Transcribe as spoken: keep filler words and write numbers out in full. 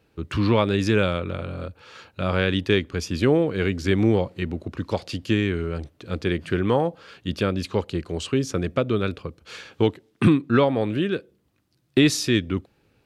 Toujours analyser la, la, la réalité avec précision. Éric Zemmour est beaucoup plus cortiqué euh, intellectuellement. Il tient un discours qui est construit. Ça n'est pas Donald Trump. Donc, Laure Mandeville essaie de